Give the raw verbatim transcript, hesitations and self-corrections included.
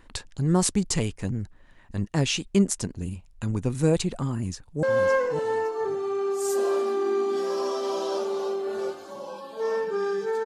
and must be taken, and as she instantly, and with averted eyes, was... was